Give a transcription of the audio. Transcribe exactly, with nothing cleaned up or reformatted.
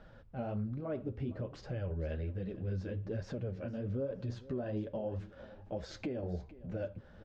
Um, like the Peacock's Tail, really, that it was a, a sort of an overt display of of skill that